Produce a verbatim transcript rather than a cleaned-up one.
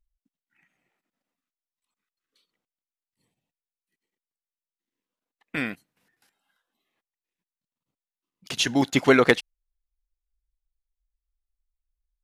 Mm. Che ci butti quello che